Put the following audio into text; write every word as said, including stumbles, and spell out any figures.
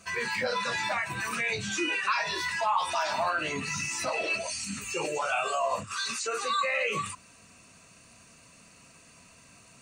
Because the fact remains true, I just found my heart and soul to what I love. So today,